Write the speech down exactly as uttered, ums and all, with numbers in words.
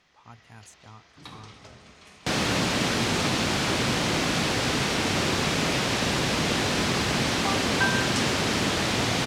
podcast dot com.